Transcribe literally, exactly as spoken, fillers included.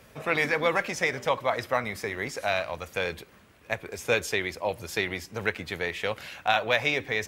Brilliant. Well, Ricky's here to talk about his brand new series, uh, or the third, third series of the series, The Ricky Gervais Show, uh, where he appears